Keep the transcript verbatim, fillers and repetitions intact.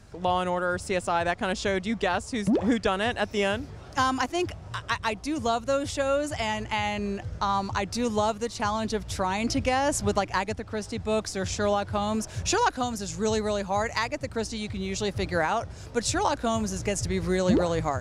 Law and Order, C S I, that kind of show. Do you guess who's who done it at the end? Um, I think I, I do love those shows, and and um, I do love the challenge of trying to guess with like Agatha Christie books or Sherlock Holmes. Sherlock Holmes is really, really hard. Agatha Christie you can usually figure out, but Sherlock Holmes is, gets to be really, really hard.